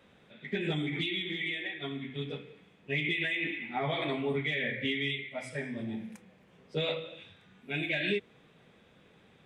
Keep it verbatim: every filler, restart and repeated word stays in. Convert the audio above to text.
ಯಾಕಂದ್ರೆ ನಮ್ಗೆ ಟಿವಿ ಮೀಡಿಯಾನೇ ನಮ್ಗೆ ಟೂ ತೌ ನೈಂಟಿ ನೈನ್ ಆವಾಗ ನಮ್ಮೂರಿಗೆ ಟಿವಿ ಫಸ್ಟ್ ಟೈಮ್ ಬಂದಿದೆ. ಸೊ ನನಗೆ ಅಲ್ಲಿ